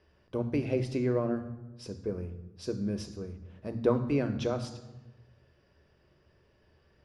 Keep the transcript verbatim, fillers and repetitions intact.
"Don't be hasty, your honour," said Billy, submissively, "and don't be unjust."